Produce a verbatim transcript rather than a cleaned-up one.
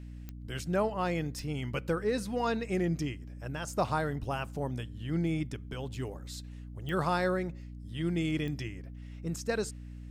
There's no I in team, but there is one in Indeed, and that's the hiring platform that you need to build yours. When you're hiring, you need Indeed. Instead of